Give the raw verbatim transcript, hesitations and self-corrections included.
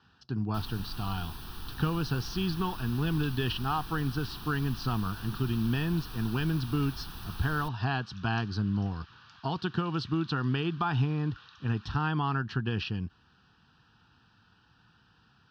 in Western style. Tecovas has seasonal and limited edition offerings this spring and summer, including men's and women's boots, apparel, hats, bags, and more. All Tecovas boots are made by hand in a time-honored tradition.